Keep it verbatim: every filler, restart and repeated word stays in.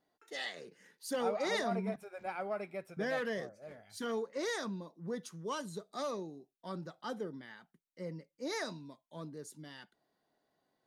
Okay, so I, M. I want to get to the. I want to get to the. There it is. There. So M, which was O on the other map, and M on this map